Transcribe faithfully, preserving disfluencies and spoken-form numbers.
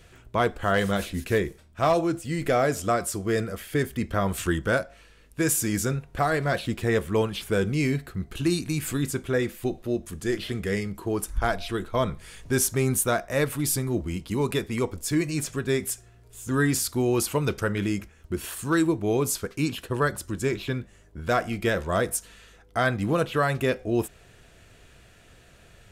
by Parimatch U K. How would you guys like to win a fifty pound free bet? This season, Parimatch U K have launched their new, completely free-to-play football prediction game called Hat-Trick Hunt. This means that every single week you will get the opportunity to predict three scores from the Premier League with three rewards for each correct prediction that you get right. And you want to try and get all